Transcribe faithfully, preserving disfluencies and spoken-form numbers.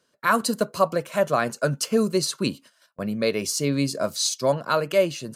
out of the public headlines until this week, when he made a series of strong allegations